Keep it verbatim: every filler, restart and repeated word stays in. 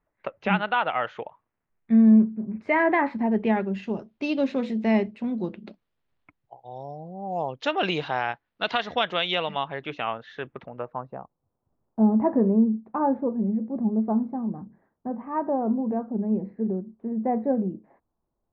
加拿大的二硕。嗯，加拿大是他的第二个硕，第一个硕是在中国读的。哦，这么厉害，那他是换专业了吗？还是就想是不同的方向？嗯，他肯定二硕肯定是不同的方向嘛，那他的目标可能也是留，就是在这里